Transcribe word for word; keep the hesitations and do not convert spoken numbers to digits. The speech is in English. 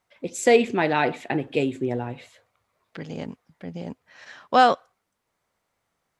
It saved my life and it gave me a life. Brilliant, brilliant. Well,